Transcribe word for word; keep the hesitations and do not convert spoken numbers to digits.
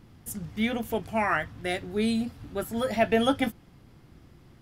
beautiful park that we was have been looking